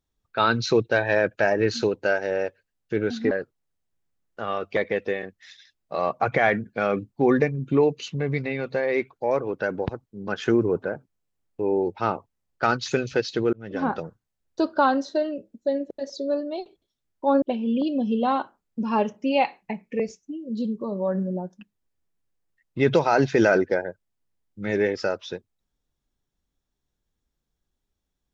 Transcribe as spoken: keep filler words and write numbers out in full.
कांस होता है, पेरिस होता है, फिर उसके हम्म। बाद अ, क्या कहते हैं, अकेड गोल्डन ग्लोब्स में भी नहीं होता है, एक और होता है बहुत मशहूर होता है। तो हाँ, कांस फिल्म फेस्टिवल में हाँ, जानता हूँ। तो कांस फिल्म फिल्म फेस्टिवल में कौन पहली महिला भारतीय एक्ट्रेस थी जिनको अवार्ड मिला था? ये तो हाल फिलहाल का है मेरे हिसाब से।